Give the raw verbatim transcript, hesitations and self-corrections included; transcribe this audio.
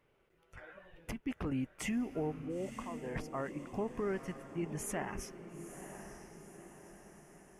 Typically two or more colors are incorporated in the set.